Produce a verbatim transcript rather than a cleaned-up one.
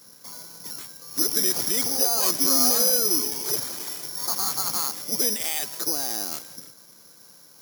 Ripping it big time, bro. We're an ass clown.